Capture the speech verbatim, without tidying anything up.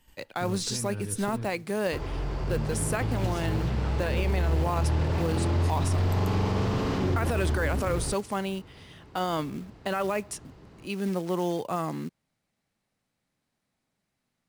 I was just like, it's not that good. The, the second one, the Ant-Man and the Wasp, was awesome. I thought it was great. I thought it was so funny. Um, and I liked even the little... Um,